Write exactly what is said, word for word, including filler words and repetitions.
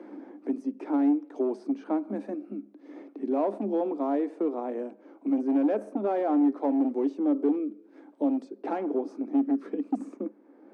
wenn sie keinen großen Schrank mehr finden. Die laufen rum, Reihe für Reihe. Und wenn sie in der letzten Reihe angekommen sind, wo ich immer bin, und keinen großen nehme übrigens,